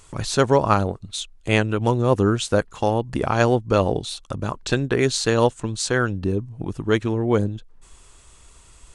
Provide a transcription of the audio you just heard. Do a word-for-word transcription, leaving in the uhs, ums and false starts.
by several islands, and among others that called the Isle of Bells, about ten days' sail from Serendib with a regular wind.